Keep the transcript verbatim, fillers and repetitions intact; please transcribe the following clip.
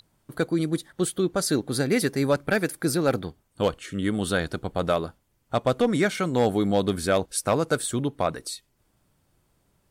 В какую-нибудь пустую посылку залезет, и его отправят в Кызыл-Орду. Очень ему за это попадало. А потом Яша новую моду взял, стал отовсюду падать.